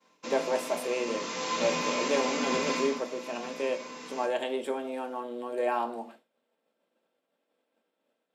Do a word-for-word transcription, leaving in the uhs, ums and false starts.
da questa fede, ecco, ed è uno dei motivi per cui chiaramente insomma, le religioni io non, non le amo.